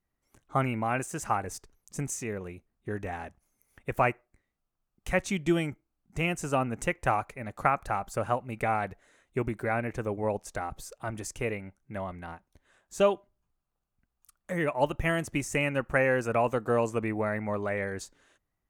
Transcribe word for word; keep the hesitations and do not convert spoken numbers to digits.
Honey, modest is hottest. Sincerely, your dad. If I catch you doing dances on the TikTok in a crop top, so help me God, you'll be grounded till the world stops. I'm just kidding. No, I'm not. So, all the parents be saying their prayers that all their girls, they'll be wearing more layers.